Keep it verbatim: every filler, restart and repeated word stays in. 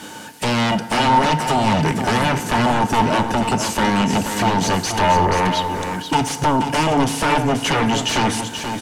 And I like the ending. I have fun with it. I think it's fun. It feels like Star Wars. It's the end of five with Charges chase